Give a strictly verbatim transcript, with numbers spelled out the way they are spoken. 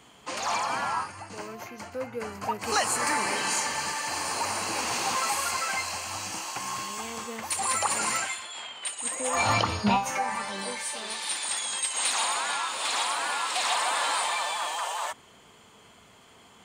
Şurada gözdeki.